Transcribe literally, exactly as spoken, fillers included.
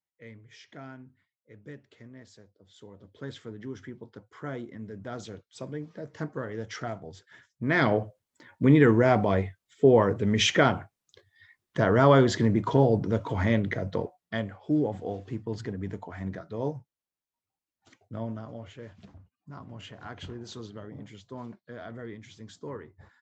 a Mishkan, a Bet Knesset of sort, a place for the Jewish people to pray in the desert, something that temporary, that travels. Now, we need a rabbi for the Mishkan. That rabbi was going to be called the Kohen Gadol. And who of all people is going to be the Kohen Gadol? No, not Moshe. Not Moshe. Actually, this was a very interesting, a very interesting story.